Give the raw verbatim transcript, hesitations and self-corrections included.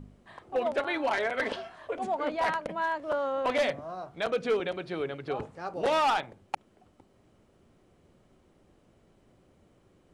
ผมจะไม่ไหวแล้วนะก็บอกว่ายากมากเลยโอเค number two number two number two one